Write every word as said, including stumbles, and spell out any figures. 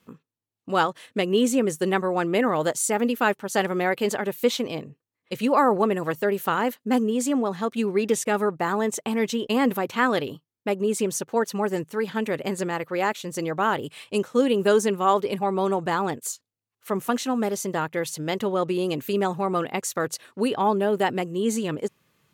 Well, magnesium is the number one mineral that seventy-five percent of Americans are deficient in. If you are a woman over thirty-five, magnesium will help you rediscover balance, energy, and vitality. Magnesium supports more than three hundred enzymatic reactions in your body, including those involved in hormonal balance. From functional medicine doctors to mental well-being and female hormone experts, we all know that magnesium is